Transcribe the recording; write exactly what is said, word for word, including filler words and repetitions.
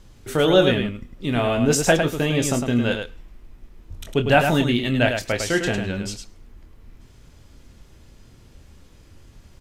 for a living, you know, and this type of thing is something that would definitely be indexed by search engines.